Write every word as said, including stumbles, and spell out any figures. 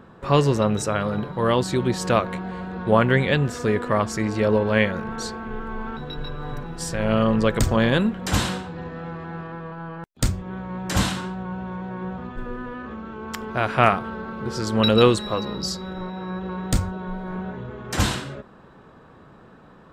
puzzles on this island, or else you'll be stuck, wandering endlessly across these yellow lands. Sounds like a plan? Aha, this is one of those puzzles.